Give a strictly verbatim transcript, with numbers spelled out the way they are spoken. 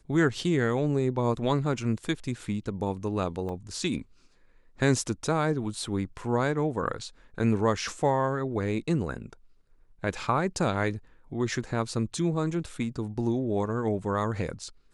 We're here only about one hundred fifty feet above the level of the sea. Hence the tide would sweep right over us and rush far away inland. At high tide, we should have some two hundred feet of blue water over our heads,